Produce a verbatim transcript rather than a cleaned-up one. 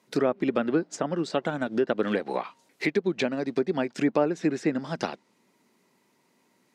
තුරා පිළිබඳව සමරු සටහනක්ද තබනු ලැබුවා. හිටපු ජනාධිපති මෛත්‍රීපාල සිරිසේන මහතාත්